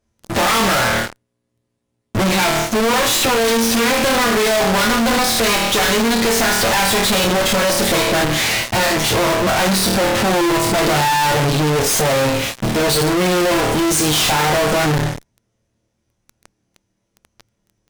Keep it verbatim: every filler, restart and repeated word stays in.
Bomber. We have four stories, three of them are real, one of them is fake. Johnny Lucas has to ascertain which one is the fake one. And well, I used to play pool with my dad, and he would say, there's a real easy shot of them.